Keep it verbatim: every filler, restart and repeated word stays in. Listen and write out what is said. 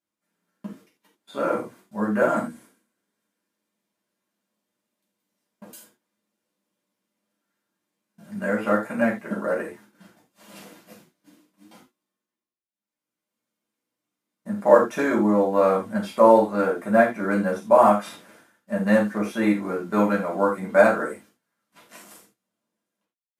So, we're done. And there's our connector ready. In part two, we'll uh, install the connector in this box and then proceed with building a working battery.